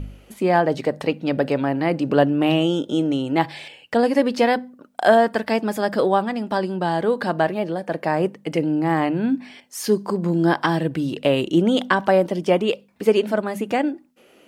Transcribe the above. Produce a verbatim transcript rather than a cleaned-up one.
dan juga triknya bagaimana di bulan Mei ini. Nah, kalau kita bicara uh, terkait masalah keuangan, yang paling baru kabarnya adalah terkait dengan suku bunga R B A. Ini apa yang terjadi? Bisa diinformasikan?